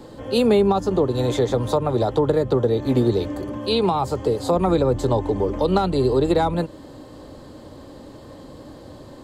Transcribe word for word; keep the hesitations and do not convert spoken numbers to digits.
ഈ മെയ് മാസം തുടങ്ങിയതിനു ശേഷം സ്വർണ്ണവില തുടരെ തുടരെ ഇടിവിലേക്ക്. ഈ മാസത്തെ സ്വർണ്ണവില വെച്ച് നോക്കുമ്പോൾ ഒന്നാം തീയതി ഒരു ഗ്രാമിന്